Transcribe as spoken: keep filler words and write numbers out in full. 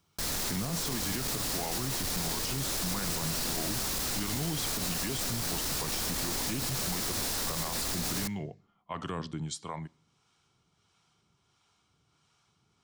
Финансовый директор Huawei Technologies Мэн Ванчжоу вернулась в Поднебесную после почти трехлетних мыток в канадском плену, а граждане страны